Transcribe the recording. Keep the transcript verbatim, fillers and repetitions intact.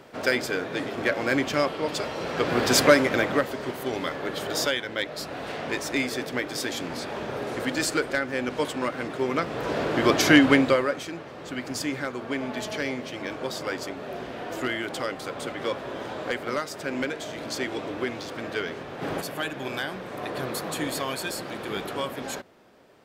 Data that you can get on any chart plotter, but we're displaying it in a graphical format, which for the sailor makes it easier to make decisions. If we just look down here in the bottom right hand corner, we've got true wind direction, so we can see how the wind is changing and oscillating through the time step. So we've got, over the last ten minutes, you can see what the wind has been doing. It's available now. It comes in two sizes. We do a twelve inch